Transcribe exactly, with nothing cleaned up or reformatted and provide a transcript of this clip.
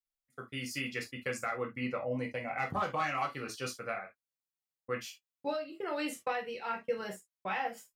for P C just because that would be the only thing. I, I'd probably buy an Oculus just for that. Which well, you can always buy the Oculus Quest.